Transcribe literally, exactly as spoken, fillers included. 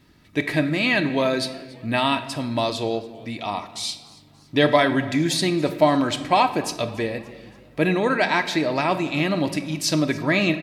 The command was not to muzzle the ox, thereby reducing the farmer's profits a bit. But in order to actually allow the animal to eat some of the grain,